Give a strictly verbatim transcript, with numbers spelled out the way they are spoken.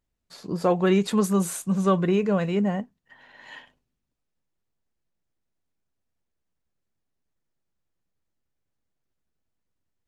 Os algoritmos nos, nos obrigam ali, né?